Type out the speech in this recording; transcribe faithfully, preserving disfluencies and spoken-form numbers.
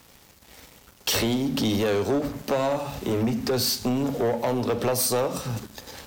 krig i Europa, i Midtøsten og andre plasser.